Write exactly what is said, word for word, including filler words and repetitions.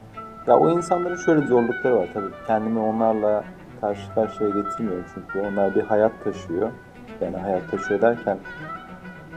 Ya o insanların şöyle zorlukları var tabii. Kendimi onlarla karşı karşıya getirmiyorum çünkü onlar bir hayat taşıyor. Yani hayat taşıyor derken